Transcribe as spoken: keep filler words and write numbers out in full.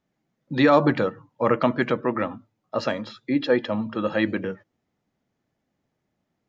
The arbiter, or a computer program, assigns each item to the high bidder.